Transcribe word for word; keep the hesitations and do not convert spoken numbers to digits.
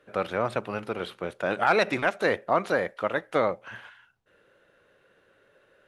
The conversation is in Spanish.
catorce, vamos a poner tu respuesta. Ah, le atinaste. Once, correcto.